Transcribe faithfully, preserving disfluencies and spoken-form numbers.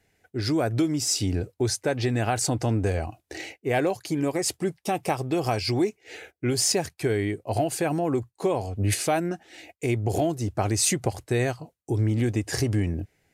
joue à domicile au Stade Général Santander. Et alors qu'il ne reste plus qu'un quart d'heure à jouer, le cercueil renfermant le corps du fan est brandi par les supporters au milieu des tribunes.